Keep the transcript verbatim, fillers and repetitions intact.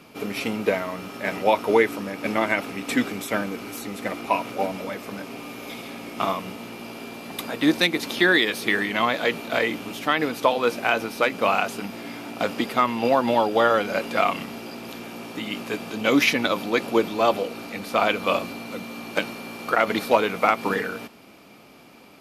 the machine down and walk away from it and not have to be too concerned that this thing's going to pop while I'm away from it. Um, I do think it's curious here, you know, I, I, I was trying to install this as a sight glass, and I've become more and more aware that um, the, the, the notion of liquid level inside of a, a, a gravity flooded evaporator